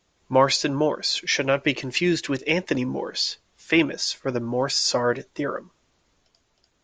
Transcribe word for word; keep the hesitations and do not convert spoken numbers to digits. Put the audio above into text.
Marston Morse should not be confused with Anthony Morse, famous for the Morse-Sard theorem.